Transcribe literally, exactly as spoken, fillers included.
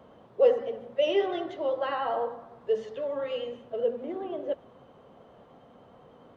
was in failing to allow the stories of the millions of